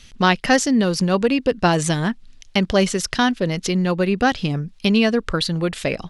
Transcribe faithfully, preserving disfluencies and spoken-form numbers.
My cousin knows nobody but Bazin and places confidence in nobody but him. Any other person would fail.